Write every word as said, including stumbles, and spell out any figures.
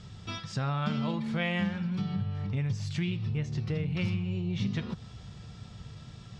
Saw an old friend in a street yesterday. She took